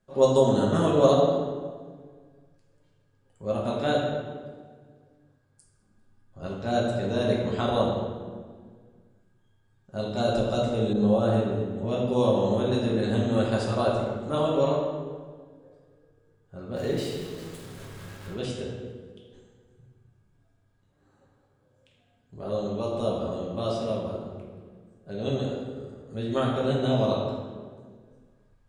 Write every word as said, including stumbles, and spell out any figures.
والضمنة. ما هو الورق؟ ورق القات، القات كذلك محرم. القات قتل للمواهب والقوى ومولد للهم والحشرات. ما هو الورق؟ الب... ايش؟ البشتة. بعضهم البطة بعضهم الباصرة بعضهم. المهم مجموعة كلها ورق.